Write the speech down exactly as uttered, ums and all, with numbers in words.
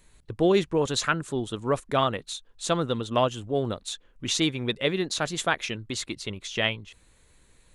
The boys brought us handfuls of rough garnets, some of them as large as walnuts, receiving with evident satisfaction biscuits in exchange.